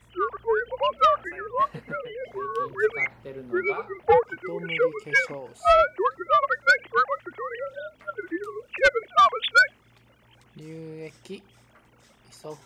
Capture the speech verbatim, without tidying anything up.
最近使ってるのが糸塗り化粧水。乳液、イソフ